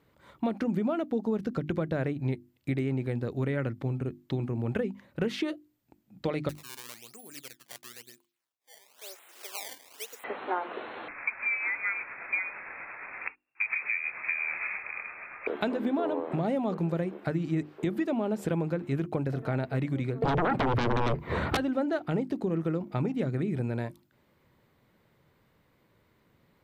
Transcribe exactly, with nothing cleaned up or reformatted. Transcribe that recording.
மற்றும் விமான போக்குவரத்து கட்டுப்பாட்டு அறை இடையே நிகழ்ந்த உரையாடல் போன்று தோன்றும் ஒன்றை ரஷ்ய தொலைக்காட்சி ஒன்று ஒளிபரப்பு காட்டியுள்ளது. அந்த விமானம் மாயமாகும் வரை அது எவ்விதமான சிரமங்கள் எதிர்கொண்டதற்கான அறிகுறிகள் அதில் வந்த அனைத்து குரல்களும் அமைதியாகவே இருந்தன.